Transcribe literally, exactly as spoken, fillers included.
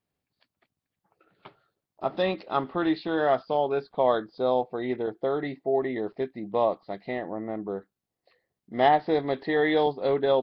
I think, I'm pretty sure I saw this card sell for either thirty, forty, or fifty bucks. I can't remember. Massive Materials, Odell